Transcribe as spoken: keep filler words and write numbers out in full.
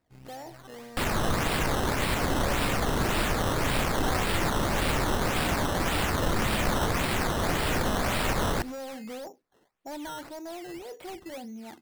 Oldu. Ondan sonra öyle tek yönlü